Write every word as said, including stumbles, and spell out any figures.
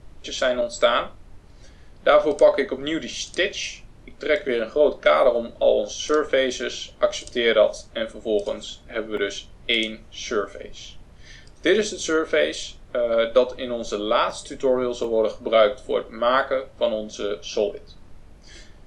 zijn ontstaan. Daarvoor pak ik opnieuw die stitch. Ik trek weer een groot kader om al onze surfaces, accepteer dat en vervolgens hebben we dus één surface. Dit is het surface uh, dat in onze laatste tutorial zal worden gebruikt voor het maken van onze solid.